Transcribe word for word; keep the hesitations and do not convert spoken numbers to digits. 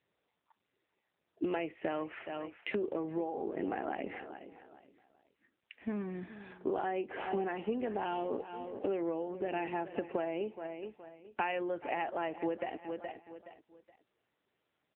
myself to a role in my life. Hmm. Like, when I think about the roles that I have to play, I look at, like, what that, what that, what that,